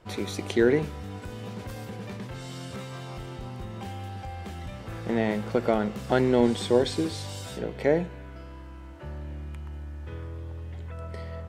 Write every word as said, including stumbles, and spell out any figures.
to security, and then click on unknown sources, hit OK.